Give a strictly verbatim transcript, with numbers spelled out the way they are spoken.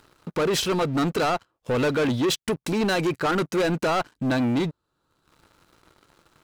ಪರಿಶ್ರಮದ ನಂತರ ಹೊಲಗಳು ಎಷ್ಟು ಕ್ಲೀನ್ ಆಗಿ ಕಾಣುತ್ತವೆ ಅಂತ ನಂಗ್ ನಿಜ